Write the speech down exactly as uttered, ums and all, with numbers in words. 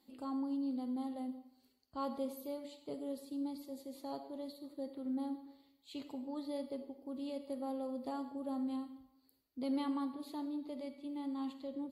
ca mâinile mele, ca de seu și de grăsime să se sature sufletul meu și cu buze de bucurie te va lăuda gura mea. De mi-am adus aminte de tine în așternut